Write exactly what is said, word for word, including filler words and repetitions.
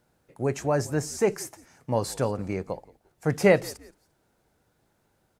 which was the sixth most stolen vehicle. For tips,